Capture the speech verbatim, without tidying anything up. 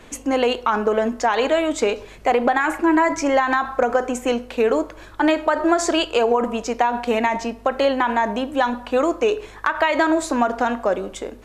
ને લઈ આંદોલન ચાલી રહ્યું છે ત્યારે બનાસકાંઠા જિલ્લાના પ્રગતિશીલ ખેડૂત અને પદ્મશ્રી એવોર્ડ વિજેતા ઘેનાજી પટેલ નામના દિવ્યાંગ ખેડૂતે આ કાયદાનું સમર્થન કર્યું છે।